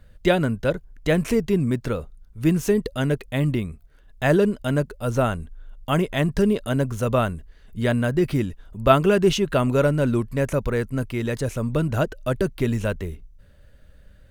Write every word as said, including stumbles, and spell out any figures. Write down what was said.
त्यानंतर त्यांचे तीन मित्र विन्सेंट अनक ॲंडिंग, ॲलन अनक अजान आणि अँथनी अनक जबान यांना देखील बांगलादेशी कामगारांना लुटण्याचा प्रयत्न केल्याच्या संबंधात अटक केली जाते.